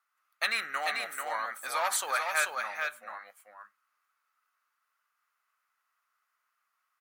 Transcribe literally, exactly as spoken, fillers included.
Any normal, Any normal form, form is also, is a, head also a head normal form.